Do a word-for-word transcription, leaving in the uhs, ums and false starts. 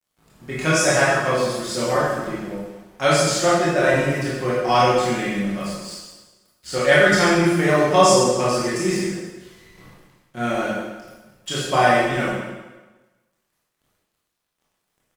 Because the hacker puzzles were so hard for people, I was instructed that I needed to put auto-tuning in the puzzles. So every time you fail a puzzle, the puzzle gets easier. Uh, just by, you know,